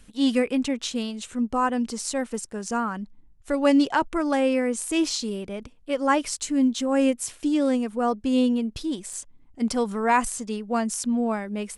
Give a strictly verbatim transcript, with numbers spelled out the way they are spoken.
eager interchange from bottom to surface goes on, for when the upper layer is satiated, it likes to enjoy its feeling of well-being and peace, until voracity once more makes